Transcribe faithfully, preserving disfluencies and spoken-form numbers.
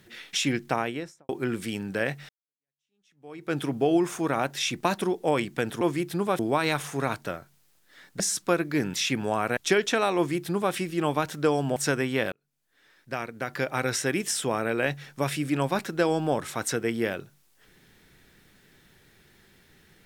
și îl taie sau îl vinde, cinci boi pentru boul furat și patru oi pentru lovit nu va fi oaia furată. Dar spărgând și moare, cel ce l-a lovit nu va fi vinovat de omor față de el. Dar dacă a răsărit soarele, va fi vinovat de omor față de el.